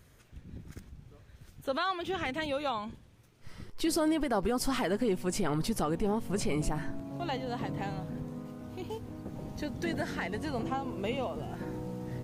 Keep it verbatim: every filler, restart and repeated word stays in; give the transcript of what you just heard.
走吧，我们去海滩游泳。据说聂北岛不用出海都可以浮潜，我们去找个地方浮潜一下。后来就是海滩了，嘿嘿，就对着海的这种它没有了。